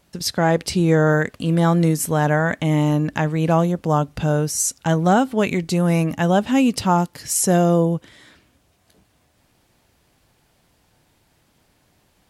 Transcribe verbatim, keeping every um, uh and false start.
subscribe to your email newsletter, and I read all your blog posts. I love what you're doing. I love how you talk so